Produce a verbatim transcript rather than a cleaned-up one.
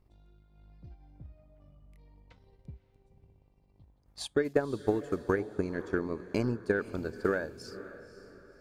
Spray down the bolts with brake cleaner to remove any dirt from the threads.